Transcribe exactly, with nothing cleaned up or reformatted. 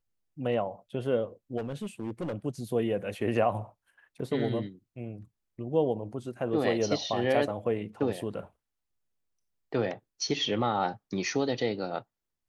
没有，就是我们是属于不能布置作业的学校，就是我们嗯嗯，如果我们布置太多作对，其业的话，家实长会投对诉的。对，其实嘛，你说的这个